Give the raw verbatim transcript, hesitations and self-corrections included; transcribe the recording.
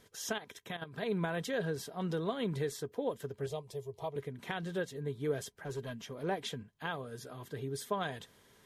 sacked campaign manager has underlined his support for the presumptive Republican candidate in the U S presidential election, hours after he was fired.